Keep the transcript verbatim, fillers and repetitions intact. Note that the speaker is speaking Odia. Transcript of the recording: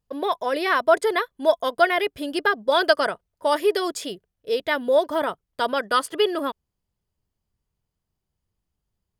ମୋ' ଅଳିଆ ଆବର୍ଜନା ମୋ' ଅଗଣାରେ ଫିଙ୍ଗିବା ବନ୍ଦ କର, କହିଦଉଛି । ଏଇଟା ମୋ' ଘର, ତମ ଡଷ୍ଟବିନ୍ ନୁହଁ!